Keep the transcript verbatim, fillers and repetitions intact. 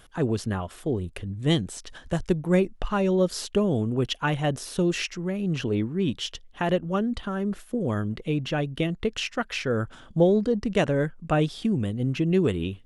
I was now fully convinced that the great pile of stone which I had so strangely reached had at one time formed a gigantic structure moulded together by human ingenuity.